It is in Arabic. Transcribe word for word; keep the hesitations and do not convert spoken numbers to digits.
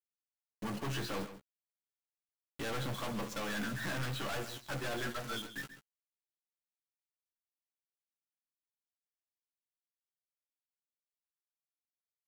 ونخش سوا يا باشا، نخبط سوا يعني. انا مش عايز حد يعلمنا احنا الاثنين.